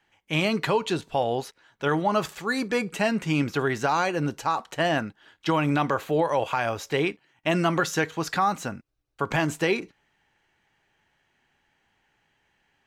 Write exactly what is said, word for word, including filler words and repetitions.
and coaches polls, they're one of three Big Ten teams to reside in the top ten, joining number four Ohio State and number six Wisconsin. For Penn State,